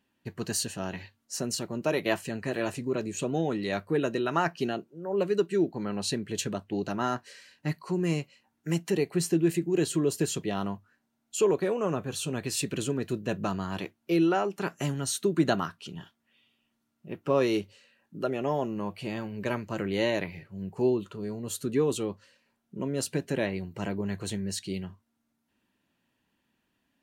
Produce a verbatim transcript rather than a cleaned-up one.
che potesse fare, senza contare che affiancare la figura di sua moglie a quella della macchina non la vedo più come una semplice battuta, ma è come mettere queste due figure sullo stesso piano, solo che una è una persona che si presume tu debba amare e l'altra è una stupida macchina. E poi da mio nonno, che è un gran paroliere, un colto e uno studioso, non mi aspetterei un paragone così meschino.